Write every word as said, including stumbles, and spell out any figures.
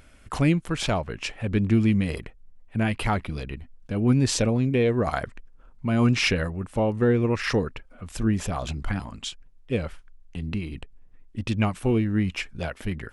Claim for salvage had been duly made, and I calculated that when the settling day arrived, my own share would fall very little short of three thousand pounds, if, indeed, it did not fully reach that figure.